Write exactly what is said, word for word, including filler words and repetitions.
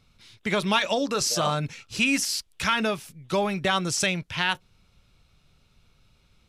Because my oldest yeah. son, he's kind of going down the same path